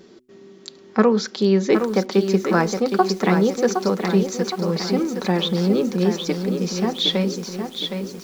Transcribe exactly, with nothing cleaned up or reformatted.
Русский язык для третьеклассников, страница сто тридцать восемь, упражнений двести пятьдесят шесть.